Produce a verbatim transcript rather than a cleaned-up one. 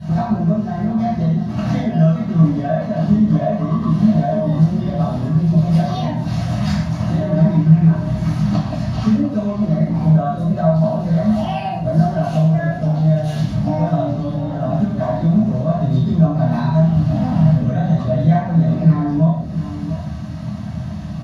Khắp mình hôm nay nó nghe chị, cái được cái trường dễ là thi dễ điểm thì cũng dễ điểm như cái bằng những cái môn khác. Thế là cái gì mà chính tôi cũng vậy, cuộc đời tôi cũng đau khổ cho lắm. Phải nói là tôi tôi cái lần tôi ở trước đại chúng của thì chú Đông Đà Lạt đó, bữa đó thầy dạy giác có dạy hai mươi mốt